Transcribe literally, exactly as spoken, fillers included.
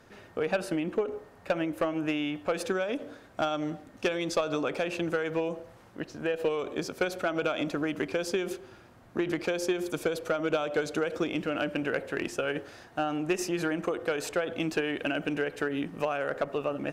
We have some input coming from the post array, um, going inside the location variable, which therefore is the first parameter into read recursive. Read recursive, the first parameter goes directly into an open directory. So um, this user input goes straight into an open directory via a couple of other methods.